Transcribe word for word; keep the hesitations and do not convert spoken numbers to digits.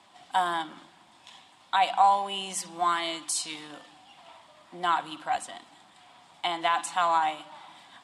Um, I always wanted to not be present. And that's how I,